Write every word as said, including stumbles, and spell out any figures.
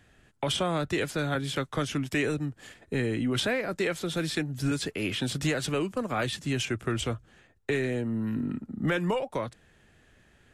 Og så derefter har de så konsolideret dem øh, i U S A, og derefter så har de sendt dem videre til Asien. Så de har altså været ude på en rejse, de her søpølser. Øh, man må godt